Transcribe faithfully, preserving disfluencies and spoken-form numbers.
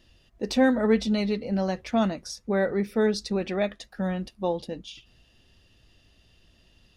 The term originated in electronics, where it refers to a direct current voltage.